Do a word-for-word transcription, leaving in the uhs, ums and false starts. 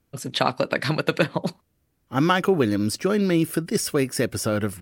of chocolate that come with the bill. I'm Michael Williams. Join me for this week's episode of